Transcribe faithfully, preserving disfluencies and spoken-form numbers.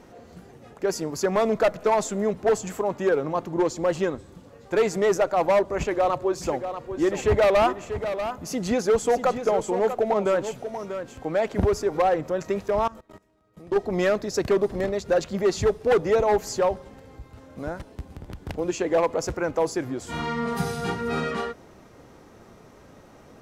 Porque assim, você manda um capitão assumir um posto de fronteira no Mato Grosso, imagina, três meses a cavalo para chegar na posição. Chegar na posição. E ele chega lá, ele chega lá e se diz, eu sou o capitão, diz, sou o novo, capitão, comandante. novo comandante. Como é que você vai? Então ele tem que ter uma, um documento, isso aqui é o documento de identidade que investiu o poder ao oficial, né, quando chegava para se apresentar ao serviço.